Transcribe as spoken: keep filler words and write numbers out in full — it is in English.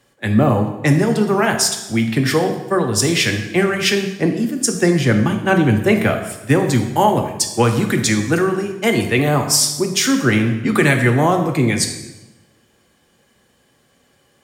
and mow, and they'll do the rest. Weed control, fertilization, aeration, and even some things you might not even think of. They'll do all of it, while you could do literally anything else. With TruGreen, you could have your lawn looking as